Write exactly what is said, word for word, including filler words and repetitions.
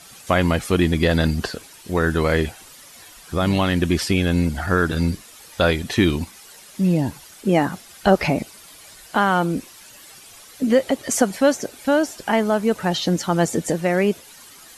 find my footing again, and where do I, because I'm wanting to be seen and heard and valued too. Yeah. Yeah. Okay. Um, the, so first, first, I love your question, Thomas. It's a very